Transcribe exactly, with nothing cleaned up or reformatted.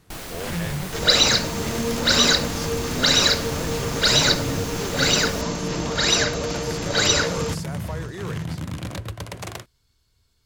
Sapphire earrings.